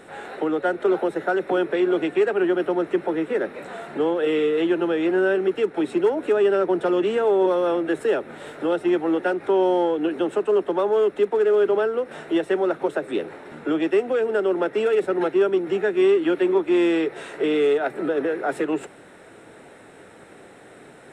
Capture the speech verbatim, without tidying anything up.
Por lo tanto, los concejales pueden pedir lo que quieran, pero yo me tomo el tiempo que quieran, ¿no? Eh, ellos no me vienen a dar mi tiempo, y si no, que vayan a la Contraloría o a donde sea, ¿no? Así que, por lo tanto, nosotros nos tomamos el tiempo que tengo que tomarlo y hacemos las cosas bien. Lo que tengo es una normativa, y esa normativa me indica que yo tengo que eh, hacer un...